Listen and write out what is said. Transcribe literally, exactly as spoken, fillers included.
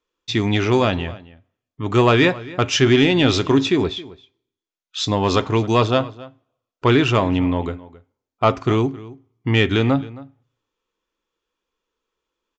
сил нежелания. В голове от шевеления закрутилось. Снова закрыл глаза, полежал немного, открыл, медленно.